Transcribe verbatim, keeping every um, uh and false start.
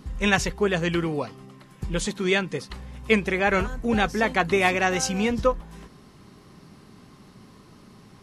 en las escuelas del Uruguay. Los estudiantes entregaron una placa de agradecimiento